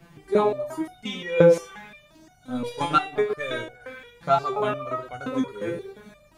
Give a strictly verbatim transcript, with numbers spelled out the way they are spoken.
become fifty years பொன்னாண்டுக்கு காக பண்ற படத்துக்கு